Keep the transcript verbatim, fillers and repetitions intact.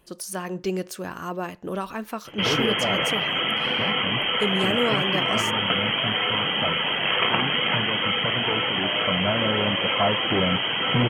sozusagen Dinge zu erarbeiten oder auch einfach eine schöne Zeit zu haben. Im Januar an der Ost...